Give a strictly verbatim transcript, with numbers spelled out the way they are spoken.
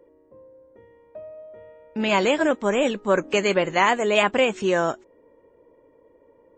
Me alegro por él porque de verdad le aprecio.